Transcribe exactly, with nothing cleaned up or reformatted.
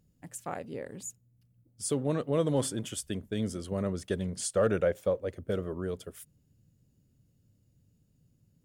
next five years. So one one of the most interesting things is when I was getting started, I felt like a bit of a realtor.